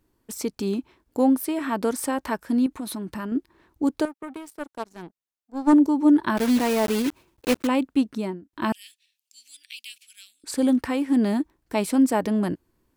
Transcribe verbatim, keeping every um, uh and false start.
City गंसे हादोरसा थाखोनि फसंथान, उत्तर प्रदेश सोरखारजों गुबुन गुबुन आरोंदायारि, एप्लाइड बिगियान आरो गुबुन आयदाफोराव सोलोंथाय होनो गायसनजादोंमोन।